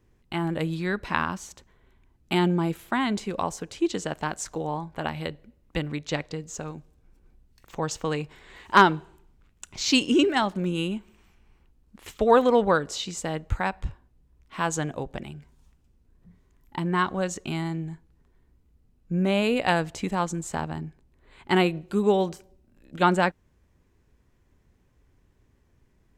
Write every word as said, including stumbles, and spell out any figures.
And a year passed, and my friend who also teaches at that school that I had been rejected so forcefully, um, she emailed me four little words. She said, "Prep has an opening." And that was in May of two thousand seven. And I Googled Gonzaga.